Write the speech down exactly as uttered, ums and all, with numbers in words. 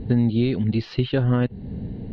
denn je um die Sicherheit